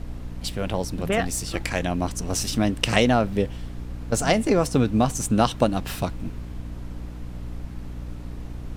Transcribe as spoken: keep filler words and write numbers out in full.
Ich bin mir tausendprozentig sicher, keiner macht sowas. Ich meine, keiner will... Das Einzige, was du damit machst, ist Nachbarn abfucken.